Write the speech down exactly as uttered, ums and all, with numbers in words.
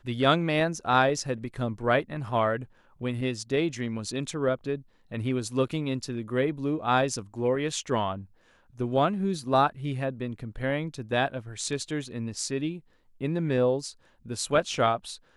The young man's eyes had become bright and hard when his daydream was interrupted, and he was looking into the gray-blue eyes of Gloria Strawn, the one whose lot he had been comparing to that of her sisters in the city, in the mills, the sweatshops,